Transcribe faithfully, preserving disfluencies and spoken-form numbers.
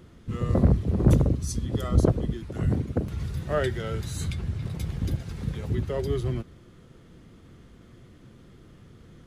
Um, see you guys when we get there. All right, guys. Yeah, we thought we was on a